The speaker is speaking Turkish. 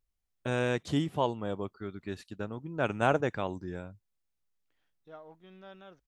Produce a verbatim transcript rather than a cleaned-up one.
Ee, keyif almaya bakıyorduk eskiden. O günler nerede kaldı ya? Ya o günler nerede